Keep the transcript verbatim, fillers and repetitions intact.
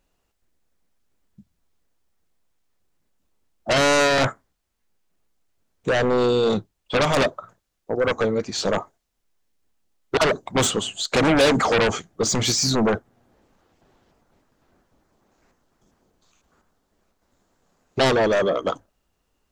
آه يعني بصراحة لا، هو بره قائمتي الصراحة. لا لا، بص بص بص كريم لعيب خرافي بس مش السيزون ده. لا لا لا لا لا.